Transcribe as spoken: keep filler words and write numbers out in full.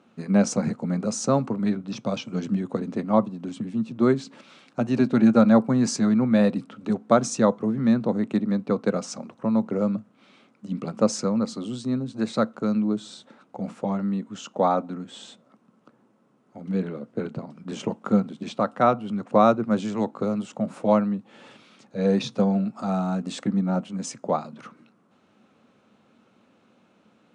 Nessa recomendação, por meio do despacho dois mil e quarenta e nove de dois mil e vinte e dois, a diretoria da ANEEL conheceu e, no mérito, deu parcial provimento ao requerimento de alteração do cronograma de implantação dessas usinas, destacando-as conforme os quadros, ou melhor, perdão, deslocando, destacados no quadro, mas deslocando-os conforme é, estão ah, discriminados nesse quadro.